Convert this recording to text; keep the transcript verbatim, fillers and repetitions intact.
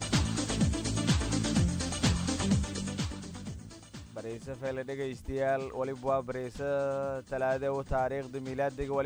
بريسة فيلا dhegaystayaal waliba waa bareysa talaado taariikhda miilaadiga